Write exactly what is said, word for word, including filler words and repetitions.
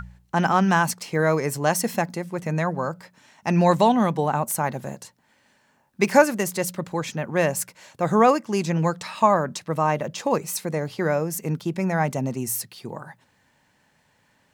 An unmasked hero is less effective within their work and more vulnerable outside of it. Because of this disproportionate risk, the Heroic Legion worked hard to provide a choice for their heroes in keeping their identities secure.